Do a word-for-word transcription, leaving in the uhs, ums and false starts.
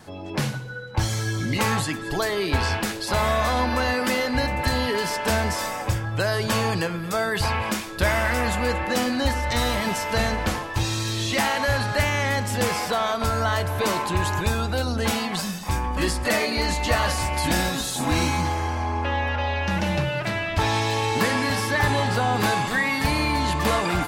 Music plays somewhere in the distance. The universe turns within this instant. Shadows dance as sunlight filters through the leaves. This day is just too sweet. Linda settles on the breeze, blowing